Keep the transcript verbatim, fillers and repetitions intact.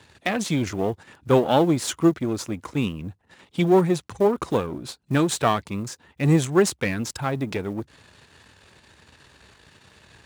As usual, though always scrupulously clean, he wore his poor clothes, no stockings, and his wristbands tied together with